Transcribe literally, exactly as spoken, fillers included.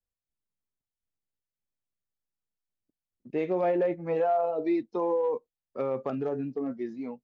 देखो भाई, लाइक मेरा अभी तो पंद्रह दिन तो मैं बिजी हूँ।